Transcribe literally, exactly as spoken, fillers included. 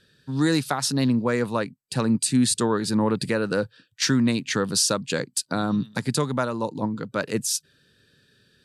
really fascinating way of like telling two stories in order to get at the true nature of a subject. Um, mm. I could talk about it a lot longer, but it's